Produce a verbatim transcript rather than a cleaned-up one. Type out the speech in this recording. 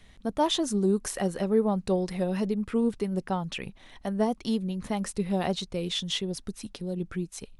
Natasha's looks, as everyone told her, had improved in the country, and that evening, thanks to her agitation, she was particularly pretty.